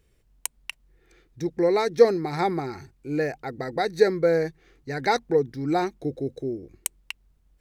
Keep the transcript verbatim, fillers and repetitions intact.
Dukplɔla John Mahama le agbagba dzem be yeagakplɔ du la kokoko.